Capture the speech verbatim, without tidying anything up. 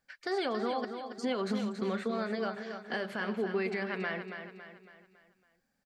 但是有时候，其实有时候怎么说呢？那个呃，返璞归真还蛮